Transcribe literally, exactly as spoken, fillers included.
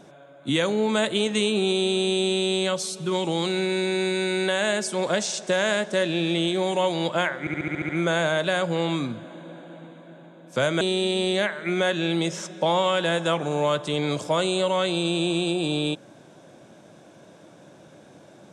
يومئذ يصدر الناس أشتاتا ليروا أعمالهم فمن يعمل مثقال ذرة خيرا